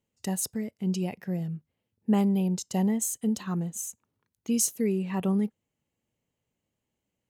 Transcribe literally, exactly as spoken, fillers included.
desperate and yet grim, men named Dennis and Thomas. These three had only